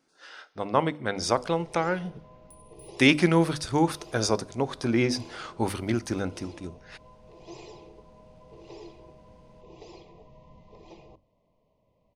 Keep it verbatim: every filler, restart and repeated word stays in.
Dan nam ik mijn zaklantaarn, teken over het hoofd en zat ik nog te lezen over miltil en tiltil.